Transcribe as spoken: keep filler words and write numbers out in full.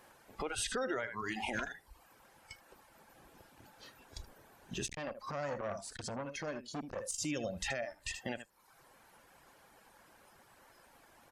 put a screwdriver in here. Just kind of pry it off, because I want to try to keep that seal intact. And if